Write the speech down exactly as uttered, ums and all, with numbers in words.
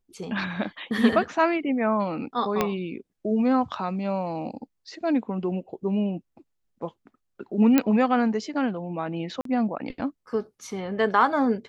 그치. 이 박 삼 일이면 어어. 거의 오며 가며 시간이 그럼 너무 거 너무 막 오는 오며 가는데 시간을 너무 많이 소비한 거 아니에요? 그치. 근데 나는